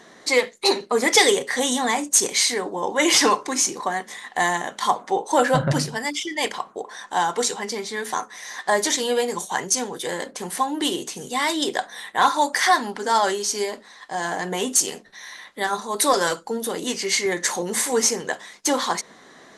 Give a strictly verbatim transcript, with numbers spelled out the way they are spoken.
是，我觉得这个也可以用来解释我为什么不喜欢呃跑步，或者说不喜欢在室内跑步，呃不喜欢健身房，呃就是因为那个环境我觉得挺封闭、挺压抑的，然后看不到一些呃美景，然后做的工作一直是重复性的，就好像。